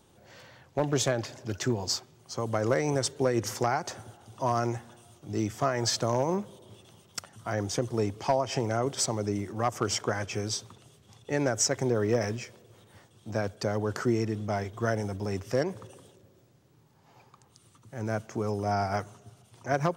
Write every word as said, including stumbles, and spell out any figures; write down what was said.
one percent the tools. So by laying this blade flat on the fine stone, I am simply polishing out some of the rougher scratches in that secondary edge that uh, were created by grinding the blade thin. And that will uh, that help